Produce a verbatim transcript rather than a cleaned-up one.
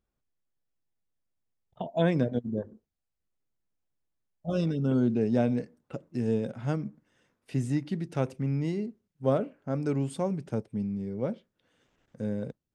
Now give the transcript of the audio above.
A aynen öyle. Aynen öyle. Yani ta- e, hem fiziki bir tatminliği var hem de ruhsal bir tatminliği var. E,